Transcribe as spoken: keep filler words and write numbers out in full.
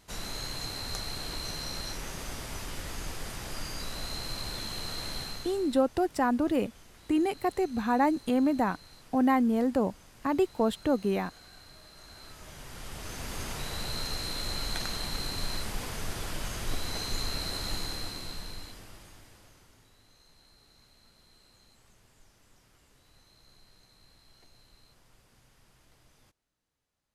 ᱤᱧ ᱡᱚᱛᱚ ᱪᱟᱸᱫᱳ ᱨᱮ ᱛᱤᱱᱟᱹᱜ ᱠᱟᱛᱮ ᱵᱷᱟᱲᱟᱧ ᱮᱢ ᱮᱫᱟ ᱚᱱᱟ ᱧᱮᱞ ᱫᱚ ᱟᱹᱰᱤ ᱠᱚᱥᱴᱚ ᱜᱮᱭᱟ ᱾